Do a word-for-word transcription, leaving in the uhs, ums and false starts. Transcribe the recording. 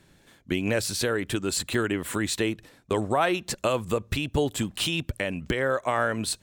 being necessary to the security of a free state, the right of the people to keep and bear arms